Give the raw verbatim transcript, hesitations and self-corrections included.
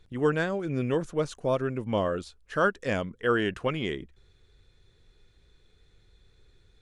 You are now in the northwest quadrant of Mars, Chart M, Area twenty-eight.